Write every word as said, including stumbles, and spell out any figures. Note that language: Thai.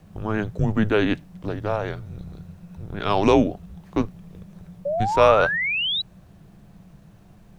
ทำไมกูไปไดเอทอะไรได้อะไม่เอาแล้วก็พิซซ่า